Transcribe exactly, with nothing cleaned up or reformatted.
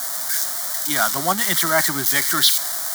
Yeah, the one that interacted with Victor